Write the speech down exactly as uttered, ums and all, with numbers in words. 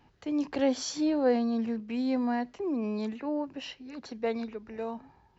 ты некрасивая и нелюбимая ты меня не любишь я тебя не люблю